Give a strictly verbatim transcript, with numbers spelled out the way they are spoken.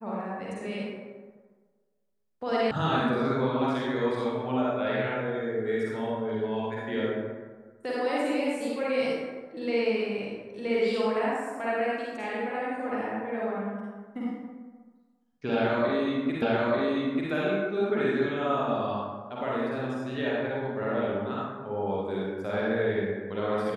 Ahora, desde podría. Ajá, entonces podemos decir que vos sos como la tryhard de, de ese modo, del modo festival. Se puede decir que sí, porque le, le di horas para practicar y para mejorar, pero bueno. Claro, y ¿qué tal tu experiencia con la apariencia? No sé si llegaste a comprar alguna o te, sabes de colaboración.